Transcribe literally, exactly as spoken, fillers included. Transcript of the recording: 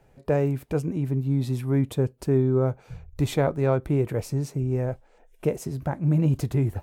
Dave doesn't even use his router to uh, dish out the I P addresses. He uh, gets his Mac Mini to do that.